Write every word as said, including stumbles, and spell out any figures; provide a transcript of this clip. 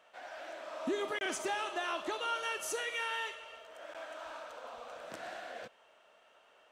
You can bring us down now. Come on, let's sing it.